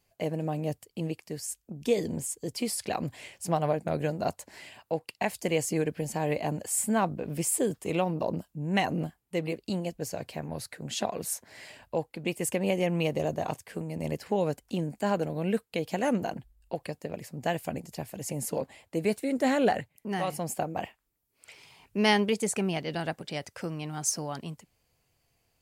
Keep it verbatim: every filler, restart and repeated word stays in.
evenemanget Invictus Games i Tyskland som han har varit med och grundat. Och efter det så gjorde prins Harry en snabb visit i London, men det blev inget besök hemma hos kung Charles. Och brittiska medier meddelade att kungen enligt hovet inte hade någon lucka i kalendern och att det var liksom därför han inte träffade sin son. Det vet vi ju inte heller. Nej. Vad som stämmer. Men brittiska medier de rapporterar att kungen och hans son inte